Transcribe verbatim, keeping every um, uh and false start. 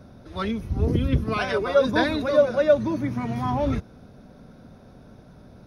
Well, you, you leave from like hey, where, your goofy, where, your, where your goofy from, my homie?